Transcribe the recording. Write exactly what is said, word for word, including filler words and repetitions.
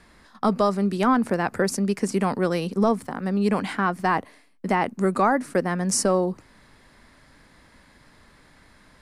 above and beyond for that person because you don't really love them. I mean, you don't have that that regard for them. And so